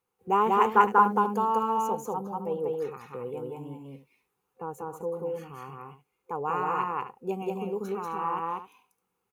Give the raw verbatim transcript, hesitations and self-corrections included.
ได้ค่ะตอนตอนนี้ก็ส่งส่งข้อมูลไปอยู่ค่ะเดี๋ยวยังไงรอสักครู่นะคะแต่ว่ายังไงคุณลูกค้า